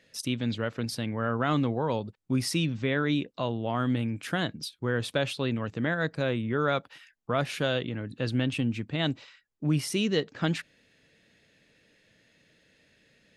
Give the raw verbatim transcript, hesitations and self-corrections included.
Stephen's referencing, where around the world, we see very alarming trends, where especially North America, Europe, Russia, you know, as mentioned, Japan, we see that countries